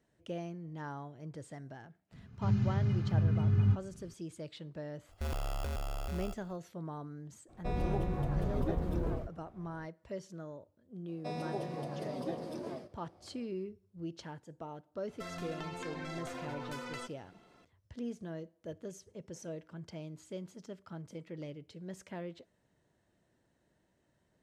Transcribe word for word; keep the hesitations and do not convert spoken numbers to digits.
again now in December. Part one, we chatted about my positive C-section birth, mental health for moms, and then a little bit more about my personal new motherhood journey. Part two, we chat about both experiencing miscarriages this year. Please note that this episode contains sensitive content related to miscarriage